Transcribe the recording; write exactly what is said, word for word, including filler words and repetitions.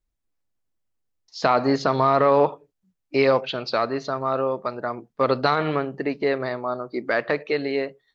शादी समारोह। A option शादी समारोह। पंद्रह प्रधानमंत्री के मेहमानों की बैठक के लिए।